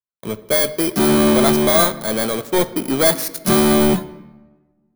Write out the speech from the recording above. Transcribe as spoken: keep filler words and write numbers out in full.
On the third beat, one last bar, and then on the fourth beat you rest.